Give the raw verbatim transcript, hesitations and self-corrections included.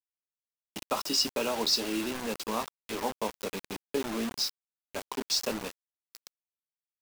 Il participe alors aux séries éliminatoires et remporte avec les Penguins la Coupe Stanley.